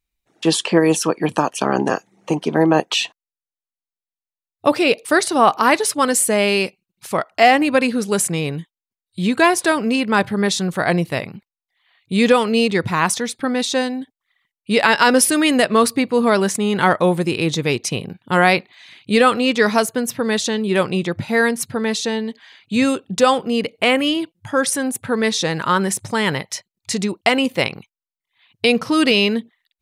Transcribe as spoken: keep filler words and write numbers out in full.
Just curious what your thoughts are on that. Thank you very much. Okay, first of all, I just want to say for anybody who's listening, you guys don't need my permission for anything. You don't need your pastor's permission. You, I, I'm assuming that most people who are listening are over the age of eighteen, all right? You don't need your husband's permission. You don't need your parents' permission. You don't need any person's permission on this planet to do anything, including